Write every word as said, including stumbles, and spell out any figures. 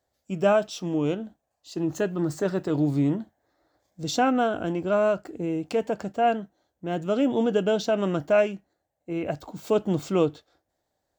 היא דעת שמואל, שנמצאת במסכת עירובין, ושם אני אקרא קטע קטן מהדברים, הוא מדבר שם מתי התקופות נופלות.